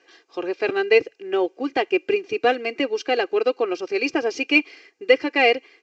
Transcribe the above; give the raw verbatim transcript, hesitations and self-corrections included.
Jorge Fernández no oculta que principalmente busca el acuerdo con los socialistas, así que deja caer